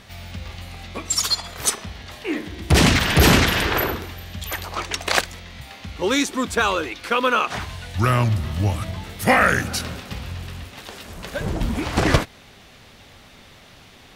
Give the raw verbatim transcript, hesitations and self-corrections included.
Police brutality coming up. Round one. Fight!